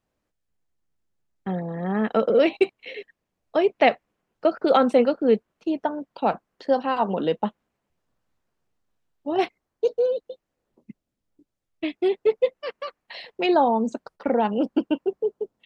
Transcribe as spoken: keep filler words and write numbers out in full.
อา เออ เอ๊ย เอ๊ย แต่ ก็คือ Onsen ก็คือที่ต้องถอดเสื้อผ้าออกหมดเลยเปล่า? โอ๊ย ไม่ลองสักครั้ง